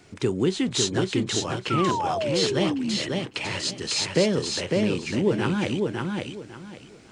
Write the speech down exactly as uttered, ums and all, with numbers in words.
The wizard snuck into our camp while we slept and cast a spell that made you and I, you and I,